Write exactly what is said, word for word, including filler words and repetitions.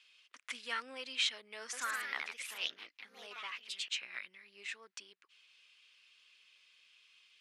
But the young lady showed no sign of excitement and lay back in her chair in her usual deep,